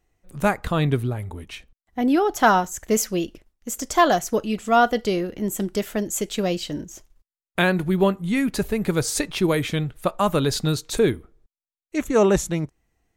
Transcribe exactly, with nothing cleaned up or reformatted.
That kind of language. And your task this week is to tell us what you'd rather do in some different situations. And we want you to think of a situation for other listeners too. If you're listening